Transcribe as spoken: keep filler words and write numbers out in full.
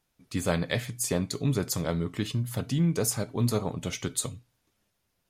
die seine effiziente Umsetzung ermöglichen, verdienen deshalb unsere Unterstützung.